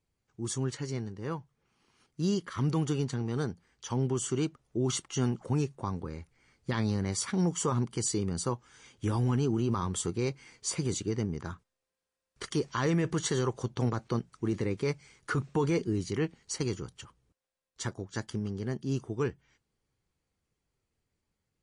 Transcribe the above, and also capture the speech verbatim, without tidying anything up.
우승을 차지했는데요. 이 감동적인 장면은 정부 수립 오십 주년 공익 광고에 양희은의 상록수와 함께 쓰이면서 영원히 우리 마음속에 새겨지게 됩니다. 특히 아이엠에프 체제로 고통받던 우리들에게 극복의 의지를 새겨주었죠. 작곡자 김민기는 이 곡을